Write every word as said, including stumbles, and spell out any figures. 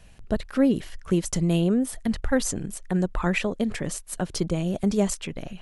But grief cleaves to names and persons and the partial interests of today and yesterday.